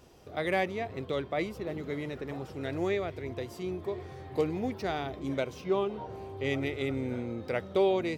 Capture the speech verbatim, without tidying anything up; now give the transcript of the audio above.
Agraria en todo el país. El año que viene tenemos una nueva, treinta y cinco, con mucha inversión en, en tractores,